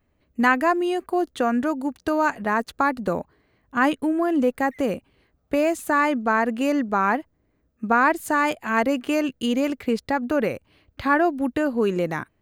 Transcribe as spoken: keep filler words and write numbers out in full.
ᱱᱟᱜᱟᱢᱤᱭᱟᱹ ᱠᱚ ᱪᱚᱱᱫᱨᱚᱜᱩᱯᱛᱚ ᱟᱜ ᱨᱟᱡᱽᱯᱟᱴ ᱫᱚ ᱟᱭᱩᱢᱟᱹᱱ ᱞᱮᱠᱟᱛᱮ ᱯᱮ ᱥᱟᱭ ᱵᱟᱨᱜᱮᱞ ᱵᱟᱨ ᱼᱵᱟᱨ ᱥᱟᱭ ᱟᱨᱮ ᱜᱮᱞ ᱤᱨᱟᱹᱞ ᱠᱷᱨᱤᱥᱴᱟᱵᱫᱚ ᱨᱮ ᱴᱷᱟᱲᱚ ᱵᱩᱴᱟᱹ ᱦᱩᱭ ᱞᱮᱱᱟ ᱾